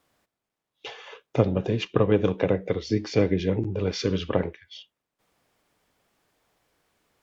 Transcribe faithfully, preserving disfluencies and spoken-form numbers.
Tanmateix, prové del caràcter zigzaguejant de les seves branques.